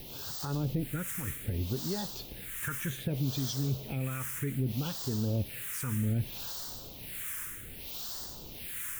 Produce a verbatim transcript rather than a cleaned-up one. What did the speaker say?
and I think that's my favourite yet. Touch of seventies a la Fleetwood Mac in there somewhere.